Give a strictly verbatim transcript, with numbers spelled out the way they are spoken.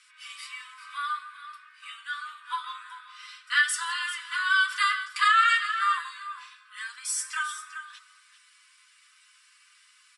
Love is strong.